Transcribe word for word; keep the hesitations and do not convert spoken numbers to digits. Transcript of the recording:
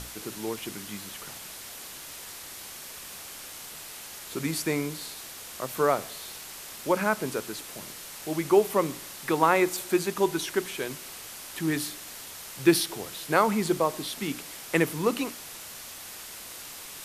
but to the lordship of Jesus Christ. So these things are for us. What happens at this point? Well, we go from Goliath's physical description to his discourse. Now he's about to speak. And if looking